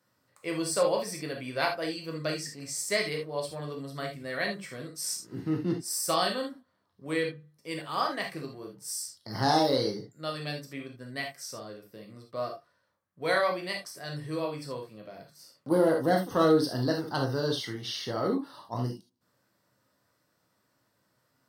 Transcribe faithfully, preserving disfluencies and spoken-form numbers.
it was so obviously going to be that, they even basically said it whilst one of them was making their entrance. Simon, we're in our neck of the woods. Hey. Nothing meant to be with the next side of things, but where are we next and who are we talking about? We're at RevPro's eleventh anniversary show on the